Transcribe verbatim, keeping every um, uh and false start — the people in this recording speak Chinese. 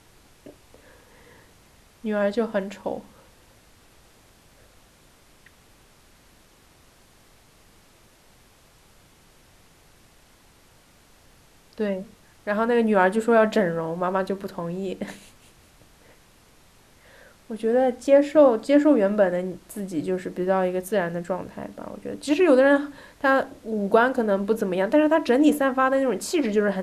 女儿就很丑。对，然后那个女儿就说要整容，妈妈就不同意。我觉得接受接受原本的自己就是比较一个自然的状态吧。我觉得，即使有的人他五官可能不怎么样，但是他整体散发的那种气质就是很